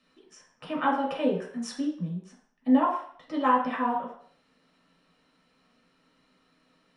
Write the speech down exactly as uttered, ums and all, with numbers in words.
came other cakes and sweetmeats, enough to delight the heart of